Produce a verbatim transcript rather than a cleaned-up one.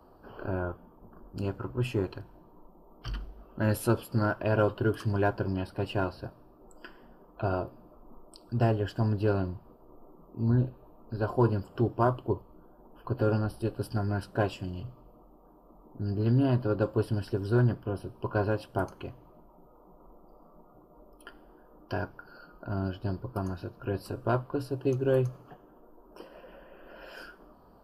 Э, я пропущу это. Э, собственно, Aero Truck Simulator у меня скачался. Э, далее, что мы делаем? Мы заходим в ту папку, в которой у нас идет основное скачивание. Для меня этого, допустим, если в зоне, просто показать в папке. Так, э, ждем, пока у нас откроется папка с этой игрой.